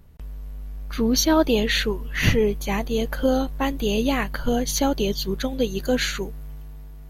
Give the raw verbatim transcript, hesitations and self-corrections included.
竹鞘蝶属是蛱蝶科斑蝶亚科鞘蝶族中的一个属。